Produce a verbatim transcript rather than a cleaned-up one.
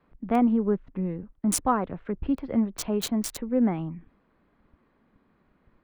Then he withdrew, in spite of repeated invitations to remain.